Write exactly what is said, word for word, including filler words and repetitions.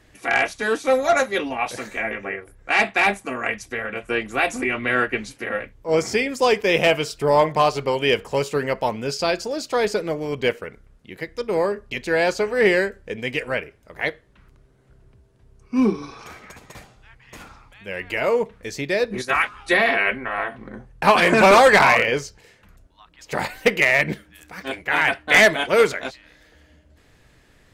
faster. So what if you lost some casualties? That that's the right spirit of things. That's the American spirit. Well, it seems like they have a strong possibility of clustering up on this side, so let's try something a little different. You kick the door, get your ass over here, and then get ready, okay? There you go. Is he dead? He's not dead. No. Oh, and but our guy is. Let's try it again. Fucking god damn it, losers.